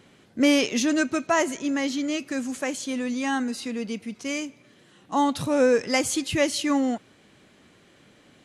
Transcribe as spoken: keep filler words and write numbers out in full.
Mais je ne peux pas imaginer que vous fassiez le lien, monsieur le député, entre la situation